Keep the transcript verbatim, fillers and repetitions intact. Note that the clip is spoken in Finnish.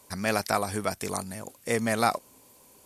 meillä täällä hyvä tilanne. Ei meillä